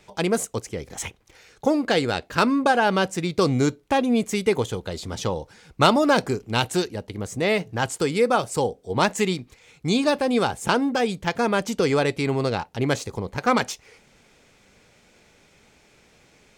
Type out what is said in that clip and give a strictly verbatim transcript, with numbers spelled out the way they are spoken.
あります。お付き合いください。今回は神原祭りとぬったりについてご紹介しましょう。まもなく夏やってきますね。夏といえばそうお祭り。新潟には三大高町と言われているものがありまして、この高町